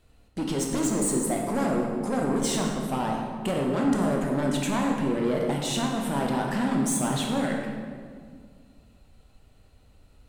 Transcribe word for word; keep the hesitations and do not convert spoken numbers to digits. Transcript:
Because businesses that grow, grow with Shopify. Get a one dollar per month trial period at shopify dot com slash work.